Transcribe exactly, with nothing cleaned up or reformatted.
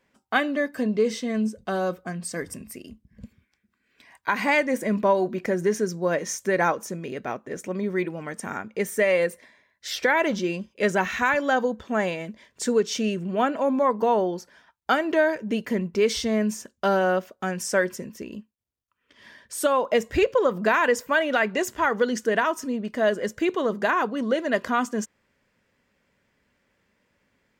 under conditions of uncertainty. I had this in bold because this is what stood out to me about this. Let me read it one more time. It says, strategy is a high-level plan to achieve one or more goals under the conditions of uncertainty. So as people of God, it's funny, like this part really stood out to me because as people of God, we live in a constant